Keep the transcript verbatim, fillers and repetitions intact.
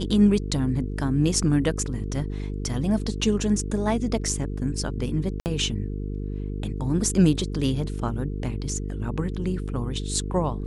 In return had come Miss Murdoch's letter telling of the children's delighted acceptance of the invitation, and almost immediately had followed Patty's elaborately flourished scrawl.